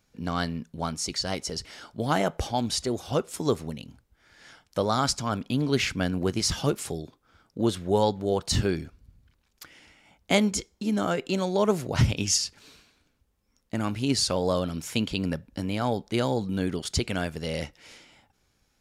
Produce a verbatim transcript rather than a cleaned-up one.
nine one six eight says, why are P O M still hopeful of winning? The last time Englishmen were this hopeful was World War Two. And, you know, in a lot of ways, and I'm here solo and I'm thinking, and the, and the old the old noodle's ticking over there,